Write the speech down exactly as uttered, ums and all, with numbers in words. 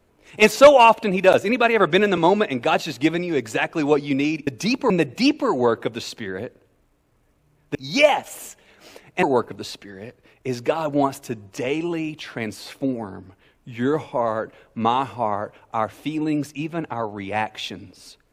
And so often he does. Anybody ever been in the moment and God's just given you exactly what you need? The deeper, the deeper work of the Spirit, the yes, and the work of the Spirit is God wants to daily transform your heart, my heart, our feelings, even our reactions